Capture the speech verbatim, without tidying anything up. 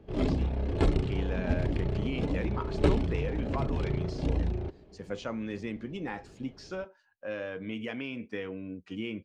che il, che il cliente è rimasto per il valore mensile. Se facciamo un esempio di Netflix, eh, mediamente un cliente